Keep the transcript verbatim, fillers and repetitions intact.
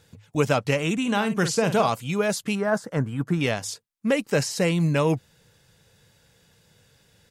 with up to eighty-nine percent off U S P S and U P S. Make the same no